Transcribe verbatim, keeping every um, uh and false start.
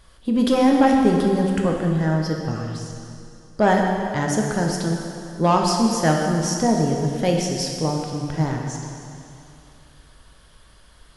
He began by thinking of Torpenhow's advice, but, as of custom, lost himself in the study of the faces flocking past.